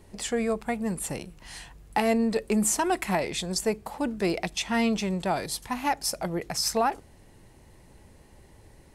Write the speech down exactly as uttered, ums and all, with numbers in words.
through your pregnancy. And in some occasions there could be a change in dose, perhaps a, a slight